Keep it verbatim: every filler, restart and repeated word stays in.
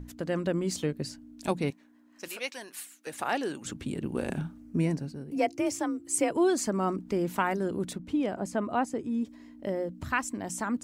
efter dem, der mislykkes. Okay. Så det er virkelig en fejlede utopier, du er mere interesseret i? Ja, det som ser ud som om det er fejlede utopier, og som også i øh, pressen er samt